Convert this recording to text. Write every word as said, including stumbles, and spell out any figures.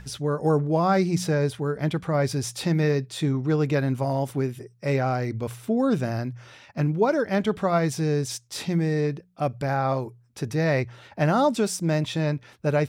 or, or why he says were enterprises timid to really get involved with A I before then, and what are enterprises timid about today? And I'll just mention that I